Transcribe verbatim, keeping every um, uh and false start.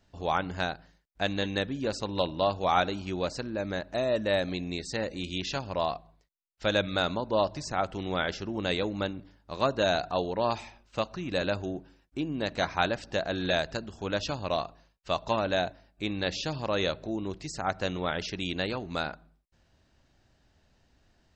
عنها أن النبي صلى الله عليه وسلم آلى من نسائه شهرا، فلما مضى تسعة وعشرون يوما غدا أو راح، فقيل له: إنك حلفت ألا تدخل شهرا، فقال: إن الشهر يكون تسعة وعشرين يوما.